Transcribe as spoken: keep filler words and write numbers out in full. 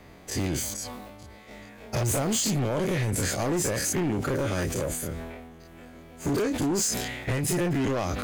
Triest. Am Samstagmorgen haben sich alle sechs beim Schauen daheim getroffen. Von dort aus haben sie dann Büro angefangen.